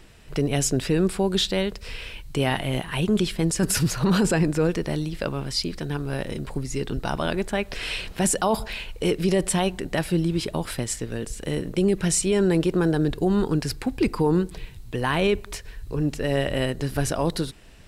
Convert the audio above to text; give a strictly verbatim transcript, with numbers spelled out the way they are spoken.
den ersten Film vorgestellt, der äh, eigentlich Fenster zum Sommer sein sollte. Da lief aber was schief, dann haben wir improvisiert und Barbara gezeigt. Was auch äh, wieder zeigt, dafür liebe ich auch Festivals. Äh, Dinge passieren, dann geht man damit um und das Publikum bleibt und äh, das, was auch